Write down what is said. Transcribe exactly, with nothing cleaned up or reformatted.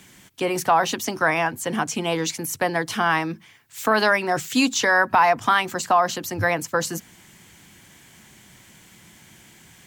getting scholarships and grants and how teenagers can spend their time furthering their future by applying for scholarships and grants versus